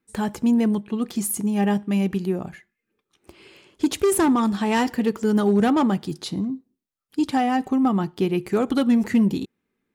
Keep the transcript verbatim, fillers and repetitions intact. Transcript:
tatmin ve mutluluk hissini yaratmayabiliyor. Hiçbir zaman hayal kırıklığına uğramamak için hiç hayal kurmamak gerekiyor. Bu da mümkün değil.